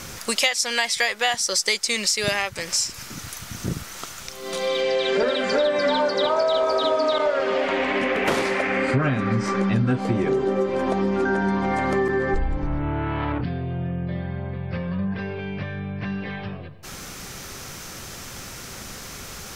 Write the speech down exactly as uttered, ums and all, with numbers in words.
we catch some nice striped bass, so stay tuned to see what happens. Friends in the field.